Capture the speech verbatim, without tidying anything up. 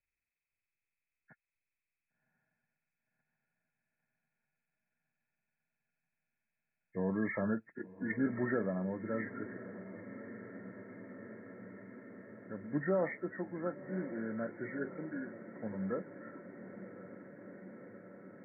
Doğru, Samet İzmir Buca'dan ama o biraz kötü. Ya Buca aslında çok uzak değil, e, merkeze yakın bir konumda.